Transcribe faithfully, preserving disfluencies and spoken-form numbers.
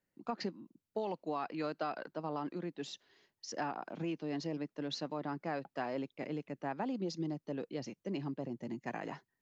kaksi polkua, joita tavallaan yritysriitojen selvittelyssä voidaan käyttää, eli, eli tämä välimiesmenettely ja sitten ihan perinteinen käräjä,